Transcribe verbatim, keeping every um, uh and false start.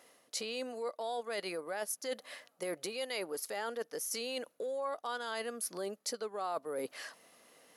team were already arrested. Their D N A was found at the scene or on items linked to the robbery.